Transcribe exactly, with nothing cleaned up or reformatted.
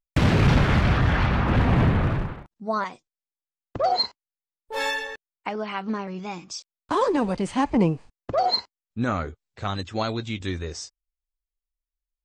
What? I will have my revenge. Oh no, what is happening? No, Carnage, why would you do this?